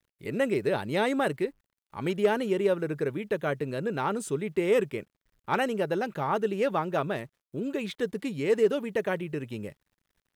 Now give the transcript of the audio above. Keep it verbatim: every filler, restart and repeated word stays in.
என்னங்க இது அநியாயமா இருக்கு! அமைதியான ஏரியாவுல இருக்குற வீட்ட காட்டுங்கன்னு நானும் சொல்லிட்டே இருக்கேன், ஆனா நீங்க அதெல்லாம் காதுலயே வாங்காம உங்க இஷ்டத்துக்கு ஏதேதோ வீட்ட காட்டிட்டு இருக்கீங்க.